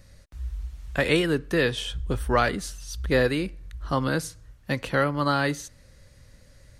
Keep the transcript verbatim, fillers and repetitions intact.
I ate the dish with rice, spaghetti, hummus, and caramelized